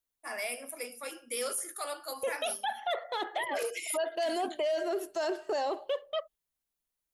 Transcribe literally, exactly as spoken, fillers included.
Alegre, eu falei, foi Deus que colocou pra mim. Botando Deus na situação.